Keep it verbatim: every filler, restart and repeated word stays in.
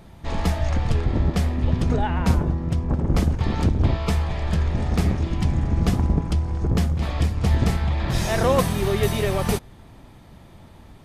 Opla. È Rocky, voglio dire, qualche